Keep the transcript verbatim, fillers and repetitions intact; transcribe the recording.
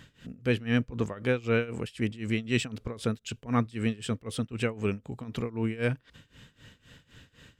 weźmiemy pod uwagę, że właściwie dziewięćdziesiąt procent czy ponad dziewięćdziesiąt procent udziału w rynku kontroluje